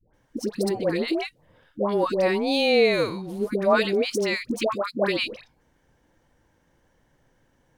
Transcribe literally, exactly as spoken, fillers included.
То есть они коллеги, вот, и они выпивали вместе, типа как коллеги.